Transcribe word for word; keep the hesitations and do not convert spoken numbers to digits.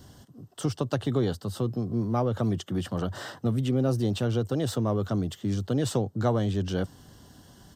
Cóż to takiego jest? To są małe kamyczki być może. No widzimy na zdjęciach, że to nie są małe kamyczki, że to nie są gałęzie drzew.